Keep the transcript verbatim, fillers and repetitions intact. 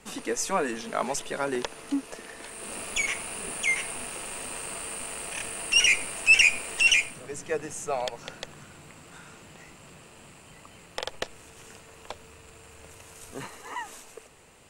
L'amplification, elle est généralement spiralée. On risque à descendre.